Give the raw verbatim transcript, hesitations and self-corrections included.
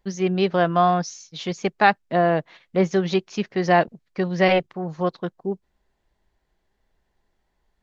vous aimez vraiment, s- je sais pas, euh, les objectifs que, ça- que vous avez pour votre couple.